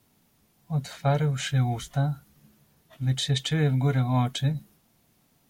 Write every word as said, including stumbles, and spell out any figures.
"Otwarłszy usta, wytrzeszczyły w górę oczy."